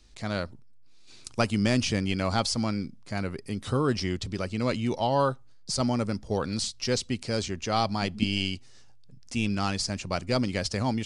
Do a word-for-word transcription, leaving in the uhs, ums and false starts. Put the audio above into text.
kind of, like you mentioned, you know, have someone kind of encourage you to be like, you know what, you are someone of importance. Just because your job might be deemed non-essential by the government, you got to stay home. You're